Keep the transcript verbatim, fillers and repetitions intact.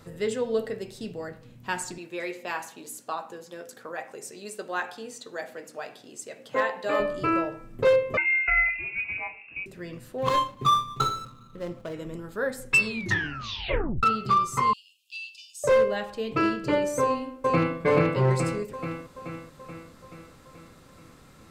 The visual look of the keyboard has to be very fast for you to spot those notes correctly. So use the black keys to reference white keys. So you have cat, dog, eagle, three and four, and then play them in reverse. E, D, E, D, C, E, D, C, left hand, E, D, C, D, fingers two, three.